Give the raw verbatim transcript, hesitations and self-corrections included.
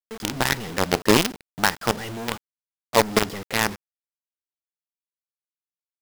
ba nghìn đồng một ký mà không ai mua. Ông Minh Giang cam.